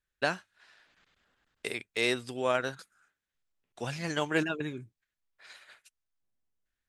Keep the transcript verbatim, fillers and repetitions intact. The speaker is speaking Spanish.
¿La? Eh, Edward. ¿Cuál es el nombre de la película?